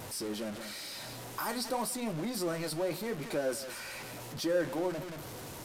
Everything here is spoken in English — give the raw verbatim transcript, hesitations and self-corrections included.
decision. I just don't see him weaseling his way here because Jared Gordon